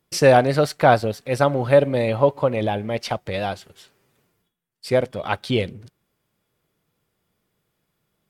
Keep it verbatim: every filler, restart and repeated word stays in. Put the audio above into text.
se dan esos casos, esa mujer me dejó con el alma hecha pedazos, ¿cierto? ¿A quién?